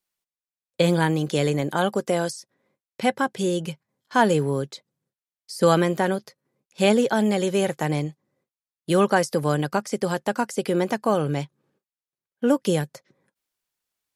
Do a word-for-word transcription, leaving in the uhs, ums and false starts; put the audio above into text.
Englanninkielinen alkuteos Peppa Pig, Hollywood. Suomentanut Heli Anneli Virtanen. Julkaistu vuonna kaksituhattakaksikymmentäkolme. Lukijat